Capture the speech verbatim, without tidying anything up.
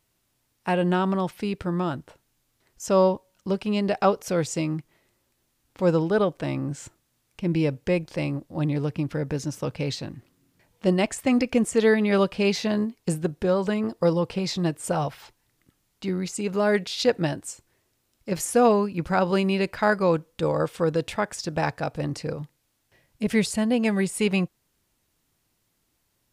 at a nominal fee per month. So looking into outsourcing for the little things can be a big thing when you're looking for a business location. The next thing to consider in your location is the building or location itself. Do you receive large shipments? If so, you probably need a cargo door for the trucks to back up into. If you're sending and receiving